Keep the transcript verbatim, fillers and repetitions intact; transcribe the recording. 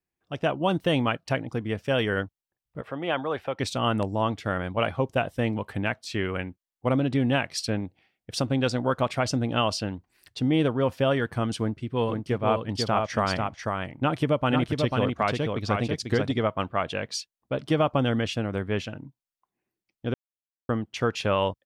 Like that one thing might technically be a failure, but for me, I'm really focused on the long term and what I hope that thing will connect to and what I'm going to do next. And if something doesn't work, I'll try something else. And to me, the real failure comes when people when give people up and give stop up trying. And stop trying. Not give up on Not any particular on any project, particular because project, I think it's good to give up on projects, but give up on their mission or their vision. You know, from Churchill,